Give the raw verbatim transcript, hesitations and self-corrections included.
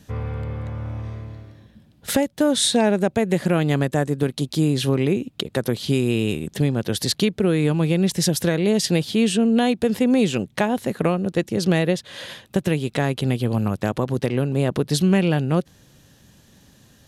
Φέτος, σαράντα πέντε χρόνια μετά την τουρκική εισβολή και κατοχή τμήματος της Κύπρου, οι ομογενείς της Αυστραλίας συνεχίζουν να υπενθυμίζουν κάθε χρόνο τέτοιες μέρες τα τραγικά εκείνα γεγονότα που αποτελούν μία από τις μελανότητες